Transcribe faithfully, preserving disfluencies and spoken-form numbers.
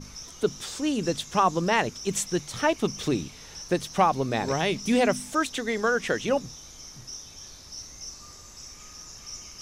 the plea that's problematic. It's the type of plea that's problematic. Right. You had a first-degree murder charge. You don't